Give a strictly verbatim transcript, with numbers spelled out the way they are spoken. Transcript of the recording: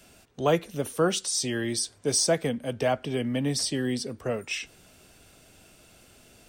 Like the first series, the second adapted a miniseries approach.